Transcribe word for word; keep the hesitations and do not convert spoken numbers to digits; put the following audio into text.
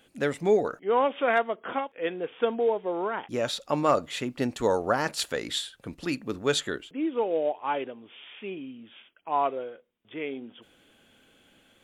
There's more. You also have a cup and the symbol of a rat. Yes, a mug shaped into a rat's face, complete with whiskers. These are all items seized out of James